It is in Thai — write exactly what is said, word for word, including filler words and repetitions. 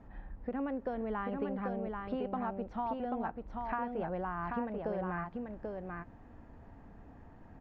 คือถ้ามันเกินเวลาจริงๆทางพี่ต้องรับผิดชอบเรื่องแบบค่าเสียเวลาที่มันเกินมาที่มันเกินมา